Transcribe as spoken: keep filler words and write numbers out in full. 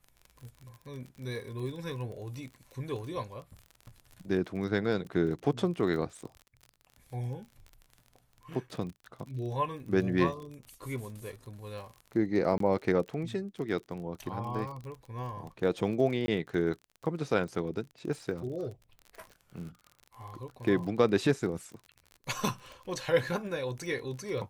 그렇구나. 근데 너희 동생 그럼 어디 군대 어디 간 거야? 내 동생은 그 포천 쪽에 갔어. 어? 포천 가. 뭐 하는 맨 뭐 위에. 하는 그게 뭔데? 그 뭐냐? 그게 아마 걔가 통신 쪽이었던 것 같긴 한데. 아 그렇구나. 어, 걔가 전공이 그 컴퓨터 사이언스거든. 씨에스야. 오. 음. 아 걔 그렇구나. 문과인데 씨에스 갔어. 어 잘 갔네. 어떻게 어떻게 어, 갔대?